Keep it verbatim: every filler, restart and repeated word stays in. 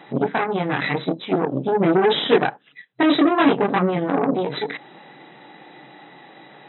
一方面呢还是具有一定的优势的，但是另外一个方面呢，我们也是